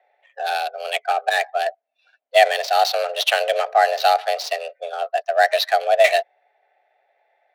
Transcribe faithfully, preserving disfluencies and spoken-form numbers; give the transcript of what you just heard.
uh, the one they called back. But yeah, man, it's awesome. I'm just trying to do my part in this offense, and you know, let the records come with it.